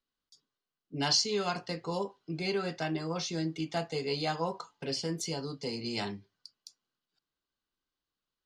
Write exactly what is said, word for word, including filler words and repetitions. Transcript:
Nazioarteko gero eta negozio entitate gehiagok presentzia dute hirian.